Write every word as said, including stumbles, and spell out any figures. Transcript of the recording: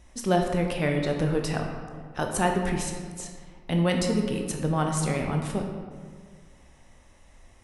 left their carriage at the hotel, outside the precincts, and went to the gates of the monastery on foot.